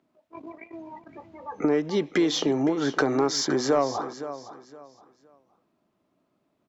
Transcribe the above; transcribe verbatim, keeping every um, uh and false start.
найди песню музыка нас связала